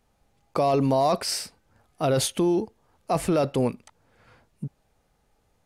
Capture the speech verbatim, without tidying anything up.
Karl Marx, अरस्तू, अफलातून।